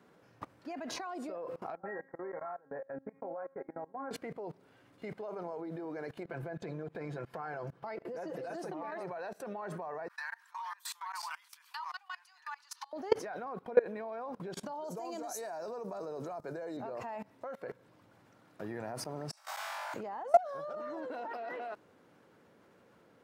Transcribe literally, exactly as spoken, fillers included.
Yeah, but Charlie, so I made a career out of it, and people like it. You know, as long as people keep loving what we do, we're going to keep inventing new things and trying them. All right, this that's, is, that's, is this the Mars bar? That's the Mars bar right there. Oh, I'm so excited. Now, what do I do? Do I just hold it? Yeah, no, put it in the oil. Just the whole thing in the... Yeah, a little by little, drop it. There you go. Okay. Perfect. Are you going to have some of this? Yes.